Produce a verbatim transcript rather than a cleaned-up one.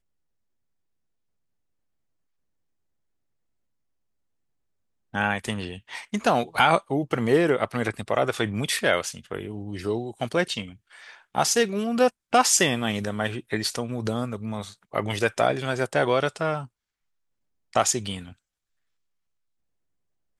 Ah, entendi. Então, a, o primeiro, a primeira temporada foi muito fiel, assim, foi o jogo completinho. A segunda tá sendo ainda, mas eles estão mudando algumas, alguns detalhes, mas até agora tá, tá seguindo.